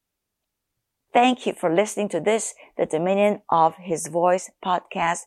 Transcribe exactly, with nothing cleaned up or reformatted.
Thank you for listening to this, the Dominion of His Voice podcast